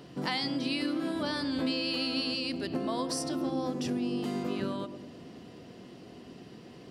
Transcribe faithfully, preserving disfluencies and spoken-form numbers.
and you and me, but most of all dream you're